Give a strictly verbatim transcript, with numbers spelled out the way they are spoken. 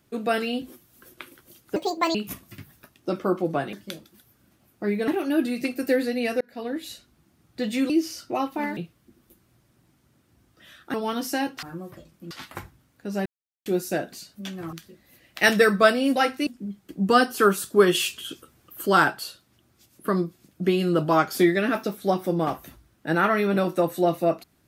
blue bunny, the pink bunny, the purple bunny. Cute. Are you gonna? I don't know. Do you think that there's any other colors? Did you use Wildfire? I don't want a set. I'm okay. Because I do a set. No. And their bunny, like the butts are squished flat from being in the box, so you're gonna have to fluff them up. And I don't even know if they'll fluff up.